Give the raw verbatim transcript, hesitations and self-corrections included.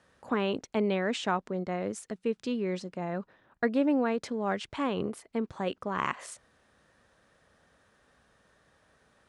Quaint and narrow shop windows of fifty years ago are giving way to large panes and plate glass.